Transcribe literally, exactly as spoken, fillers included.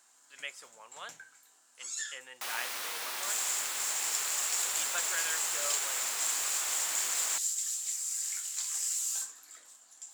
it makes it one one, and and then dives to one one. He'd much rather go like